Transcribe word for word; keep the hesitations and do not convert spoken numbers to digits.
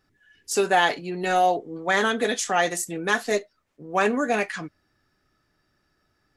so that you know when I'm going to try this new method, when we're going to come